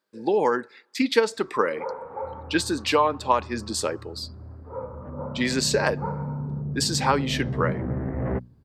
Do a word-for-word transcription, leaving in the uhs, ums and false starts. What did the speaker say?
Lord, teach us to pray, just as John taught his disciples. Jesus said, this is how you should pray.